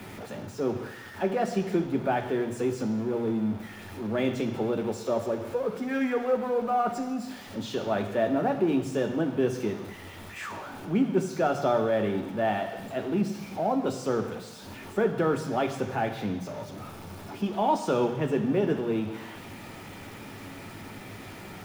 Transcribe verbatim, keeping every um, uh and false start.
So I guess he could get back there and say some really ranting political stuff like, fuck you, you liberal Nazis, and shit like that. Now that being said, Limp Bizkit, we've discussed already that, at least on the surface, Fred Durst likes to pack chainsaws. He also has admittedly